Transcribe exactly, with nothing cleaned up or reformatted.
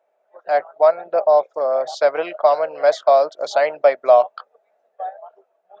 at one of uh, several common mess halls assigned by block.